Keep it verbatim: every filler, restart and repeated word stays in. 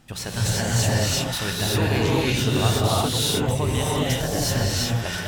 Sur cette installation, sur les tableaux, il faudra donc une première installation.